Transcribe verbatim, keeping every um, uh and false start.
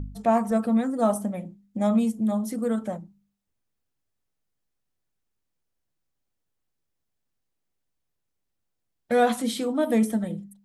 parques é o que eu menos gosto também. Não me, não me segurou tanto. Eu assisti uma vez também.